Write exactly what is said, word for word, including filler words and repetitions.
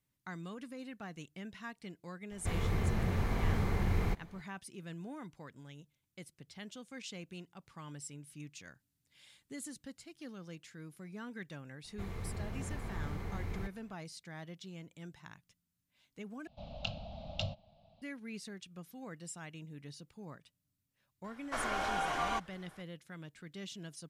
are motivated by the impact in organizations and perhaps even more importantly, its potential for shaping a promising future. This is particularly true for younger donors who, studies have found, are driven by strategy and impact. They want to do their research before deciding who to support. Organizations that may have benefited from a tradition of support